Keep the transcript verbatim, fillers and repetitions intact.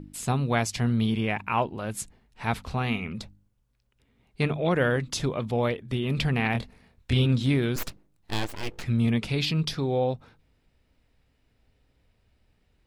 some Western media outlets have claimed. In order to avoid the Internet being used as a communication tool